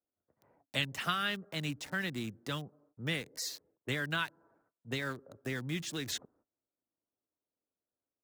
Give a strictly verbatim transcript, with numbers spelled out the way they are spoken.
And time and eternity don't mix. They are not, they are, they are mutually exclusive.